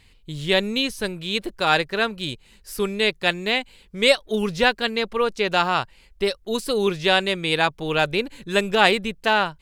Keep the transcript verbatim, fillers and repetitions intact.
यन्नी संगीत कार्यक्रम गी सुनने कन्नै में ऊर्जा कन्नै भरोचे दा हा ते उस ऊर्जा ने मेरा पूरा दिन लंघाई दित्ता।